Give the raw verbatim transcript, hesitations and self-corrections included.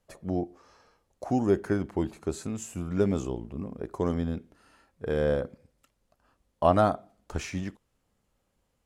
Bu kur ve kredi politikasının sürdürülemez olduğunu, ekonominin e, ana taşıyıcı